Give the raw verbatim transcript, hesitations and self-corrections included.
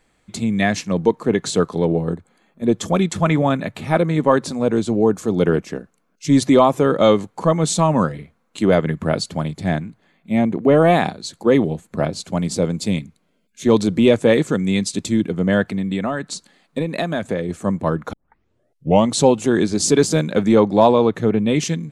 eighteen National Book Critics Circle Award, and a twenty twenty-one Academy of Arts and Letters Award for Literature. She's the author of Chromosomery, Q Avenue Press twenty ten, and Whereas, Grey Wolf Press twenty seventeen. She holds a B F A from the Institute of American Indian Arts and an M F A from Bard College. Long Soldier is a citizen of the Oglala Lakota Nation